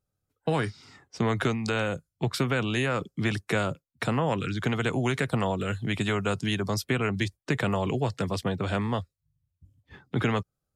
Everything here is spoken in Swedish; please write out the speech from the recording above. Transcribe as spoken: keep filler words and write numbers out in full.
Oj. Så man kunde också välja vilka kanaler. Du kunde välja olika kanaler, vilket gjorde att videobandspelaren bytte kanal åt den fast man inte var hemma. Då kunde man